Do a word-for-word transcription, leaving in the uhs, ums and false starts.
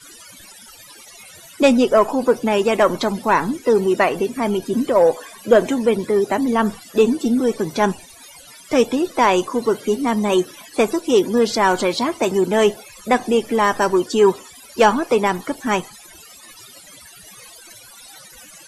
Nền nhiệt ở khu vực này dao động trong khoảng từ mười bảy đến hai mươi chín độ, độ ẩm trung bình từ tám mươi lăm đến chín mươi phần trăm. Thời tiết tại khu vực phía Nam này sẽ xuất hiện mưa rào rải rác tại nhiều nơi, đặc biệt là vào buổi chiều, gió Tây Nam cấp hai.